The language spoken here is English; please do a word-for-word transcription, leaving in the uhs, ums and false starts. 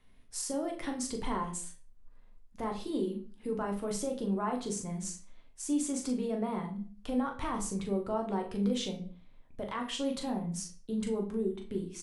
So it comes to pass, that he, who by forsaking righteousness ceases to be a man, cannot pass into a godlike condition, but actually turns into a brute beast.